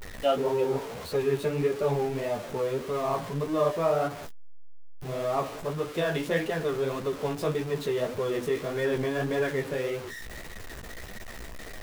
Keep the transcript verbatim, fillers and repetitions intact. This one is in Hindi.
सजेशन देता हूँ मैं आपको है, तो आप मतलब आपका आप मतलब क्या डिसाइड क्या कर रहे हो, मतलब कौन सा बिजनेस चाहिए आपको? जैसे का मेरे मेरा मेरा कैसा है